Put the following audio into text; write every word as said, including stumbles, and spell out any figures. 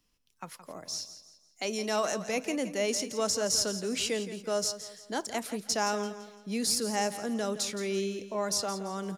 Of course. And you know, back in the days it was a solution because not every town used to have a notary or someone